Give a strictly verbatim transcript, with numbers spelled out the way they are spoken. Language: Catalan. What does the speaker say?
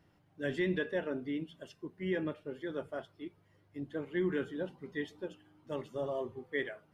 La gent de terra endins escopia amb expressió de fàstic entre els riures i les protestes dels de l'Albufera.